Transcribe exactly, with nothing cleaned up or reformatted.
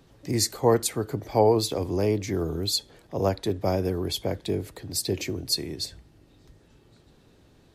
These courts were composed of lay jurors elected by their respective constituencies.